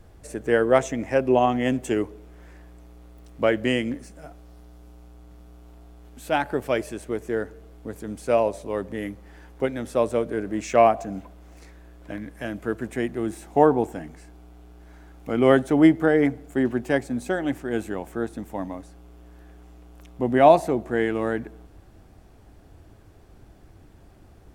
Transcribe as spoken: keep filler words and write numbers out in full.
that they're rushing headlong into by being sacrifices with their with themselves, Lord, being putting themselves out there to be shot and and, and perpetrate those horrible things. But Lord, so we pray for your protection, certainly for Israel, first and foremost. But we also pray, Lord,